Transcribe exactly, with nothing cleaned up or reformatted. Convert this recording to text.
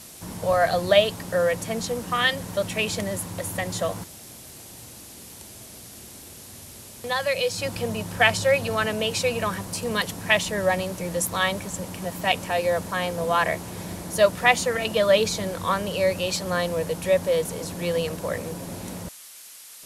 or a lake or a retention pond, filtration is essential. Another issue can be pressure. You want to make sure you don't have too much pressure running through this line because it can affect how you're applying the water. So pressure regulation on the irrigation line where the drip is is really important.